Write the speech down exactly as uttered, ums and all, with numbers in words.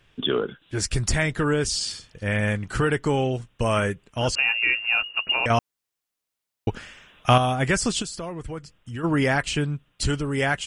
enjoyed it. Just cantankerous and critical, but also. Uh, I guess let's just start with what your reaction to the reaction